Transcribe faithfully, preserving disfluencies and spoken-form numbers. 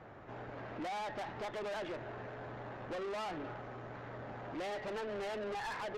لا تحتقر الأجر، والله لا يتمنين أحد